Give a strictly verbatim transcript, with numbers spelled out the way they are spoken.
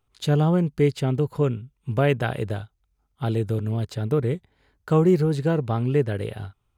ᱪᱟᱞᱟᱣᱮᱱ ᱯᱮ ᱪᱟᱸᱫᱳ ᱠᱷᱚᱱ ᱵᱟᱭ ᱫᱟᱜ ᱮᱫᱟ ᱾ ᱟᱞᱮ ᱫᱚ ᱱᱚᱶᱟ ᱪᱟᱸᱫᱳ ᱨᱮ ᱠᱟᱹᱣᱰᱤ ᱨᱳᱡᱜᱟᱨ ᱵᱟᱝ ᱞᱮ ᱫᱟᱲᱮᱭᱟᱜᱼᱟ ᱾